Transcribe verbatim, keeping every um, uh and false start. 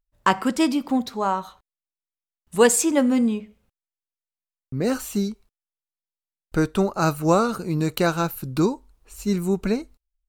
À côté du comptoir. Voici le menu. Merci. Peut-on avoir une carafe d'eau, s'il vous plaît ?